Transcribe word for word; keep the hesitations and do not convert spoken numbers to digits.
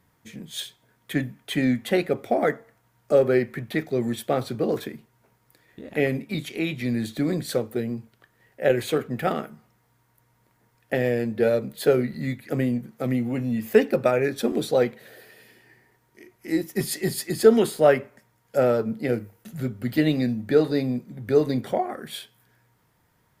to to take a part of a particular responsibility, yeah. and each agent is doing something at a certain time. And um, so you, I mean, I mean, when you think about it, it's almost like it's it's it's it's almost like um, you know, the beginning in building building cars.